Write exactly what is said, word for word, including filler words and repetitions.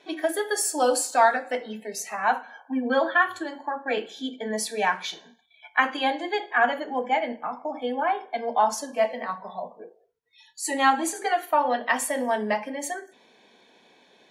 Because of the slow startup that ethers have, we will have to incorporate heat in this reaction. At the end of it, out of it, we'll get an alkyl halide and we'll also get an alcohol group. So now this is going to follow an S N one mechanism.